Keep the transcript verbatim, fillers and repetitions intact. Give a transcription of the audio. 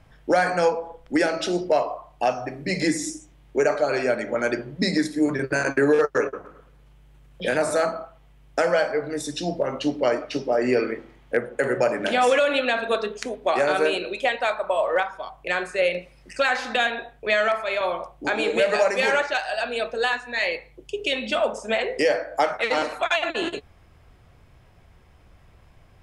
Right now, we and Chupa are the biggest, what I call it, Yannick, one of the biggest feud in the world. You understand? And right now, if I see Chupa and Chupa, Chupa heal me, everybody knows. Yo, we don't even have to go to Chupa. You know I mean, we can talk about Rafa. You know what I'm saying? Clash done, we are Rafa, yo. I mean, we, we, we are Russia, I mean, up to last night, kicking jokes, man. Yeah. And, it's and, funny.